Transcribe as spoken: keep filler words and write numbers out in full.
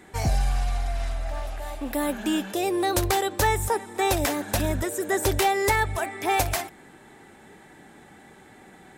गाड़ी के नंबर पे सत्ते रखे दस दस गैला पट्टे।